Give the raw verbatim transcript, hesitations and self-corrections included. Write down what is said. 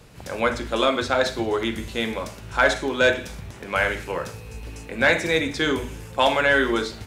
and went to Columbus High School, where he became a high school legend in Miami, Florida. In nineteen eighty-two, Paul Mainieri was